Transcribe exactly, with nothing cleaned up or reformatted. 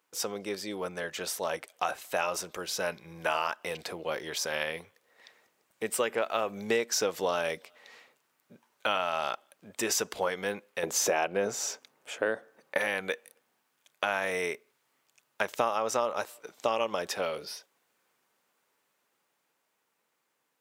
someone gives you when they're just like a thousand percent not into what you're saying. It's like a, a mix of like uh, disappointment and sadness. Sure. And I, I thought I was on, I th- thought on my toes.